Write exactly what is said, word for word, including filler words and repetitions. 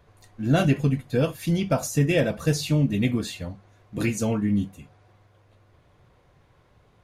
L'un des producteurs finit par céder à la pression des négociants, brisant l'unité.